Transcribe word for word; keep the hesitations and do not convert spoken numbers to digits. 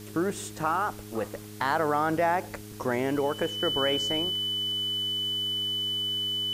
Spruce top with Adirondack Grand Orchestra bracing.